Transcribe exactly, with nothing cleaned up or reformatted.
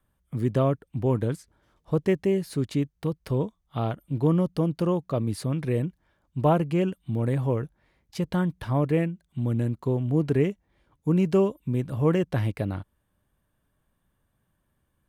ᱩᱭᱤᱛᱷᱟᱣᱩᱴ borders ᱦᱚᱛᱮᱛᱮ ᱥᱩᱪᱤᱛ ᱛᱚᱛᱛᱷᱚ ᱟᱨ ᱜᱚᱱᱚᱛᱚᱱᱛᱨᱚ commission ᱨᱮᱱ ᱵᱟᱨᱜᱮᱞ ᱢᱚᱲᱮ ᱦᱚᱲ ᱪᱮᱛᱟᱱ ᱴᱷᱟᱣ ᱨᱮᱱ ᱢᱟᱹᱱᱟᱱ ᱠᱚ ᱢᱩᱫᱽᱨᱮ ᱩᱱᱤ ᱫᱚ ᱢᱤᱫ ᱦᱚᱲᱮ ᱛᱟᱦᱮᱸ ᱠᱟᱱᱟ ᱾